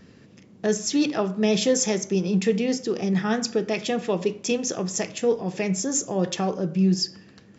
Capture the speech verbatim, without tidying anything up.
a suite of measures has been introduced to enhance protection for victims of sexual offences or child abuse